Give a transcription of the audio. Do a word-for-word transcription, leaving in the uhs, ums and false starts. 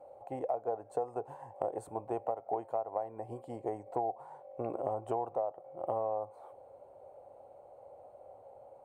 कि अगर जल्द इस मुद्दे पर कोई कार्रवाई नहीं की गई तो जोरदार